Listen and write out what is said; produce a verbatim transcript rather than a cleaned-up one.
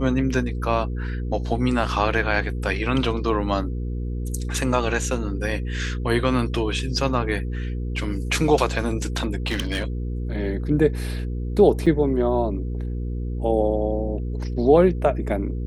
면 힘드니까 뭐 봄이나 가을에 가야겠다 이런 정도로만 생각을 했었는데 어, 이거는 또 신선하게 좀 충고가 되는 듯한 느낌이네요. 예, 근데 또 어떻게 보면 어 구월 달, 그러니까